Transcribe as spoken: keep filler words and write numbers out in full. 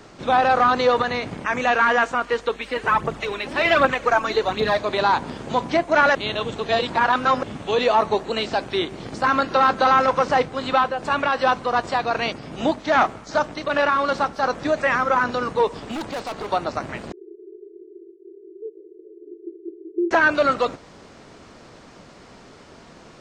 भएर रहने हो भने हामीलाई राजासँग त्यस्तो विशेष आपत्ति हुने छैन भन्ने कुरा मैले भनिरहेको बेला म के कुरालाई उसको गैरी कारण न भोलि अर्को कुनै शक्ति सामन्तवाद दलालोकसाही पुँजीवाद र साम्राज्यवादको रक्षा गर्ने मुख्य शक्ति बनेर आउन सक्छ र त्यो चाहिँ हाम्रो आन्दोलनको मुख्य शत्रु बन्न सक्ने आन्दोलनको